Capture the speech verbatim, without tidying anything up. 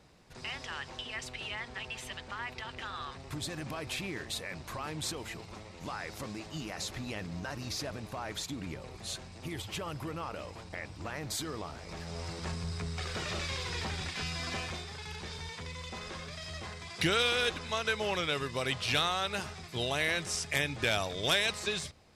And on E S P N nine seven five dot com. Presented by Cheers and Prime Social. Live from the E S P N ninety-seven point five studios. Here's John Granato and Lance Zierlein. Good Monday morning, everybody. John, Lance, and Del. Lance is